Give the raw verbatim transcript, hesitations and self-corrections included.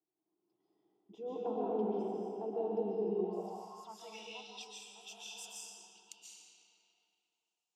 Joe Arroganis, Albert de Lemos sont également des joueurs majeurs de sa sélection.